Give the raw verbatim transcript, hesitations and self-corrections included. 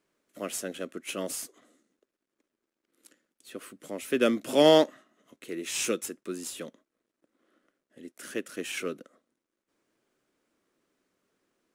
Roi H cinq, j'ai un peu de chance. Sur fou prend, je fais dame prend. Ok, elle est chaude cette position. Elle est très très chaude.